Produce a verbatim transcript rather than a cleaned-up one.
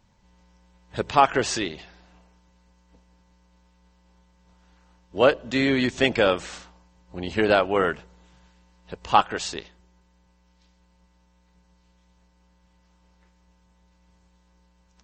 Hypocrisy. What do you think of when you hear that word? Hypocrisy.